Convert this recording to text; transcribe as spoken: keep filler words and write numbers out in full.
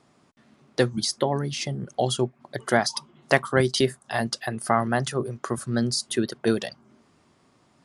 The restoration also addressed decorative and environmental improvements to the building.